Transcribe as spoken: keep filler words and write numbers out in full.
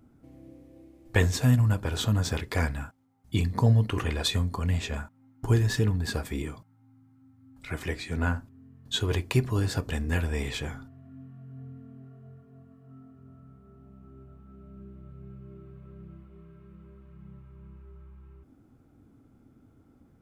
Pensá en una persona cercana y en cómo tu relación con ella puede ser un desafío. Reflexioná sobre qué podés aprender de ella.